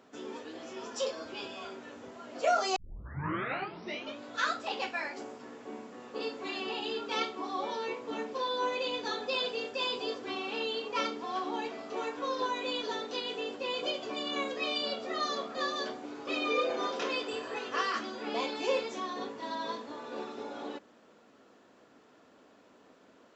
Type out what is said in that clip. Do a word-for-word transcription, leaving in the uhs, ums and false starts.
Julia! I'll take it first. It rained and poured for forty long daisies, daisies. Rained and poured for forty long daisies, daisies. Nearly drove the animals crazy. Ah, that's it.